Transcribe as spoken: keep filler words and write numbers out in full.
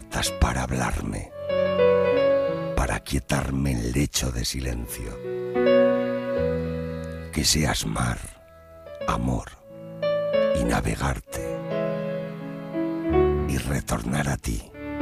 estás para hablarme, para quietarme el lecho de silencio. Que seas mar, amor, y navegarte, y retornar a ti.